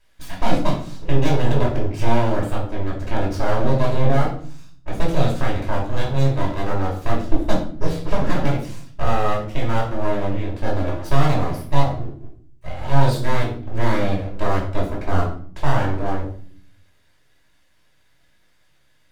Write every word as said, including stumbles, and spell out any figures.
And then ended up in jail or something at the county trial we did about. I think he was trying to compliment me, but I don't know if he uh, came out in the way that he had told me. So anyways, that, that was a very, very dark, difficult time, but